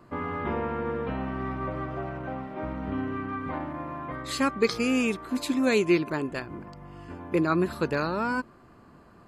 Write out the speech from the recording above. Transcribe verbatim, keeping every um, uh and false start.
شب بخیر کوچولوهای دلبندم. به نام خدا.